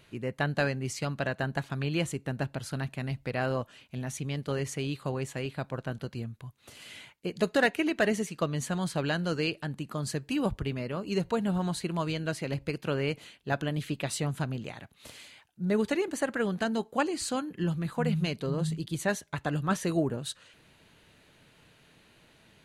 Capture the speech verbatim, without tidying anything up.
y de tanta bendición para tantas familias y tantas personas que han esperado el nacimiento de ese hijo o esa hija por tanto tiempo. Eh, doctora, ¿qué le parece si comenzamos hablando de anticonceptivos primero y después nos vamos a ir moviendo hacia el espectro de la planificación familiar? Me gustaría empezar preguntando cuáles son los mejores métodos y quizás hasta los más seguros